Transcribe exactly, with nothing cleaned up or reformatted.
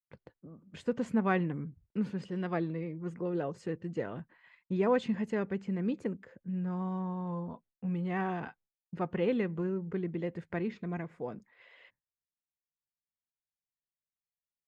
что-то с Навальным. Ну, в смысле, Навальный возглавлял все это дело. И я очень хотела пойти на митинг, но у меня в апреле был, были билеты в Париж на марафон.